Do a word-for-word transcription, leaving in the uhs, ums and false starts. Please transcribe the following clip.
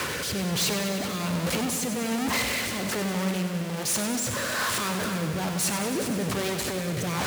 can share it on Instagram at Good Morning Mimosas, on our website, the brave bird dot